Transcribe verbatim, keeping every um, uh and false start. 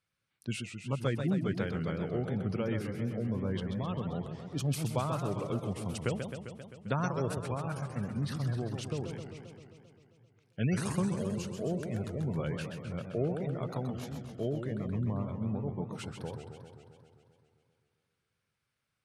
Dus, dus, dus wat wij doen bij Tijd ook in bedrijven, in onderwijs en waar dan ook, is ons verbazen over de uitkomst van het spel, daarover klagen en het niet gaan hebben over het spel. En ik gun ons, ook in het onderwijs, uh, ook in de accountancy, ook in de noem maar, noem maar op welke sector,